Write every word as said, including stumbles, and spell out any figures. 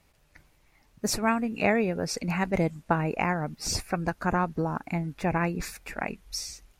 The surrounding area was inhabited by Arabs from the Karabla and Jaraif tribes.